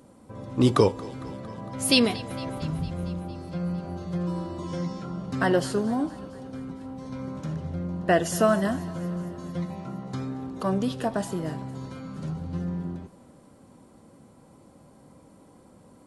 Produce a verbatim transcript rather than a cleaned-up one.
Nico. Sime. A lo sumo, persona con discapacidad.